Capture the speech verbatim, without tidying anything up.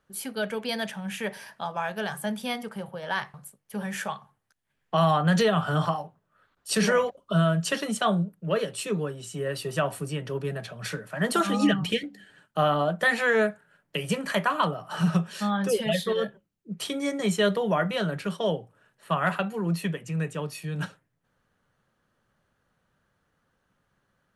去个周边的城市，呃，玩个两三天就可以回来，这样子就很爽。啊，那这样很好。其实，对，嗯、其实你像我也去过一些学校附近周边的城市，反正就是一两哦，天。呃，但是北京太大了，嗯，对我来说，确实。天津那些都玩遍了之后，反而还不如去北京的郊区呢。